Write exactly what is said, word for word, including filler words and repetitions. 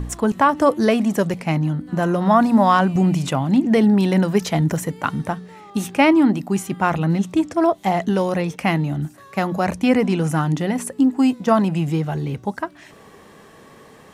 Ascoltato Ladies of the Canyon, dall'omonimo album di Joni del millenovecentosettanta. Il canyon di cui si parla nel titolo è Laurel Canyon, che è un quartiere di Los Angeles in cui Joni viveva all'epoca